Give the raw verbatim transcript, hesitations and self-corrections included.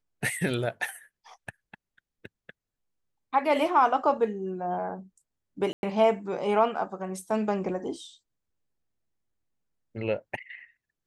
لا. حاجة ليها علاقة بال... بالإرهاب، إيران، أفغانستان، بنجلاديش. لا.